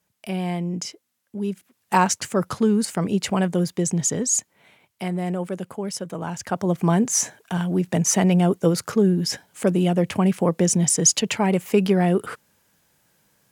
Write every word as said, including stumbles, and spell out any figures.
And we've asked for clues from each one of those businesses. And then over the course of the last couple of months, uh, we've been sending out those clues for the other twenty-four businesses to try to figure out